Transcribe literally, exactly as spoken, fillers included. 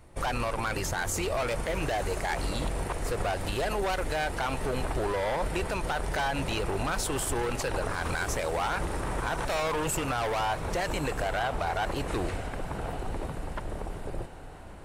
normalisasi oleh Pemda D K I, sebagian warga Kampung Pulo ditempatkan di rumah susun sederhana sewa atau Rusunawa, Jatinegara Barat itu.